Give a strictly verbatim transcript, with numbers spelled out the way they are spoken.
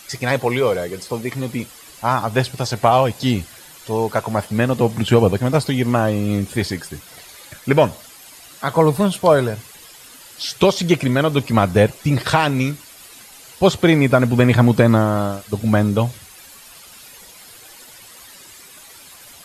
ξεκινάει πολύ ωραία, γιατί στο δείχνει ότι α, δες που θα σε πάω εκεί, το κακομαθημένο, το πλουσιόπεδο, και μετά στο γυρνάει τριακόσια εξήντα. Λοιπόν, ακολουθούν spoiler. Στο συγκεκριμένο ντοκιμαντέρ την χάνει. Πώς πριν ήταν που δεν είχαμε ούτε ένα ντοκουμέντο?